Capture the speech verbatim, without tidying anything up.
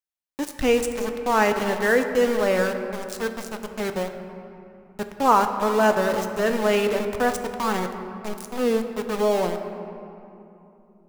This paste is applied in a very thin layer to the surface of the table. The cloth or leather is then laid and pressed upon it and smoothed with the roller.